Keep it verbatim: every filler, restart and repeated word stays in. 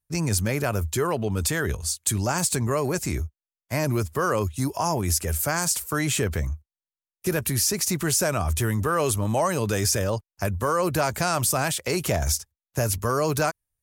is made out of durable materials to last and grow with you. And with Burrow, you always get fast, free shipping. Get up to sixty percent off during Burrow's Memorial Day sale at burrow.com slash ACAST. That's burrow.